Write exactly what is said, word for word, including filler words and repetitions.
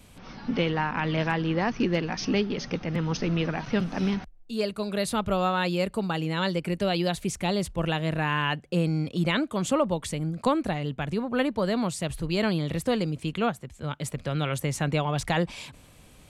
de la legalidad y de las leyes que tenemos de inmigración también. Y el Congreso aprobaba ayer, convalidaba el decreto de ayudas fiscales por la guerra en Irán, con solo Vox en contra. El Partido Popular y Podemos se abstuvieron y el resto del hemiciclo, exceptuando a los de Santiago Abascal,